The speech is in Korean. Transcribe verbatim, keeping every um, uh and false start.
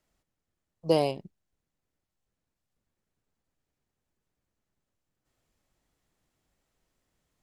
네.